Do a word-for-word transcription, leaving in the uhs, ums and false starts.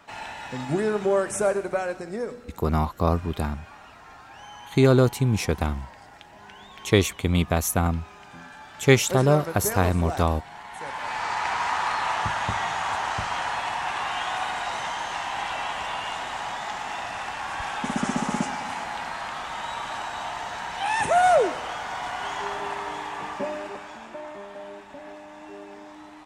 گناهکار بودم. خیالاتی می شدم. چشم که می بستم، چشم طلا از ته مرداب.